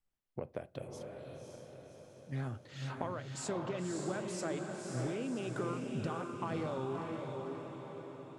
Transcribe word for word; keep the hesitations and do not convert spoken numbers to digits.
what that does. Yeah. All right. So again, your website, waymaker dot i o.